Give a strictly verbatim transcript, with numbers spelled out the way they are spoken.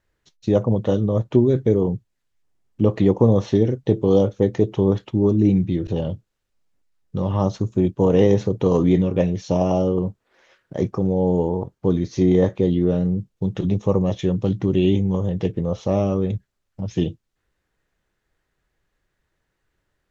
universidad como tal no estuve, pero lo que yo conocer te puedo dar fe que todo estuvo limpio, o sea, no vas a sufrir por eso, todo bien organizado. Hay como policías que ayudan, puntos de información para el turismo, gente que no sabe, así.